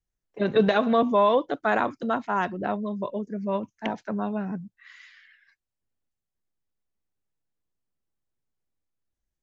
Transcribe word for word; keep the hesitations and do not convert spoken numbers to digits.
Eu, eu dava uma volta, parava, tomava água, dava uma vo- outra volta, parava, tomava água.